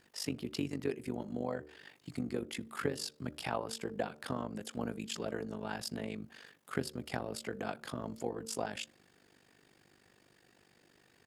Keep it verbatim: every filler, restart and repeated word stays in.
sink your teeth into it. If you want more, you can go to chris mcallister dot com. That's one of each letter in the last name, chris mcallister dot com forward slash